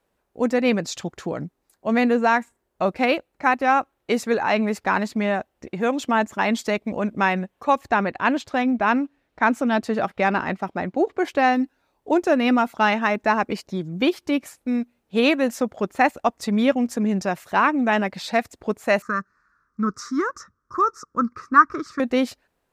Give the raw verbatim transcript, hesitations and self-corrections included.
Unternehmensstrukturen. Und wenn du sagst, okay, Katja, ich will eigentlich gar nicht mehr Hirnschmalz reinstecken und meinen Kopf damit anstrengen, dann kannst du natürlich auch gerne einfach mein Buch bestellen. Unternehmerfreiheit, da habe ich die wichtigsten Hebel zur Prozessoptimierung, zum Hinterfragen deiner Geschäftsprozesse notiert, kurz und knackig für dich.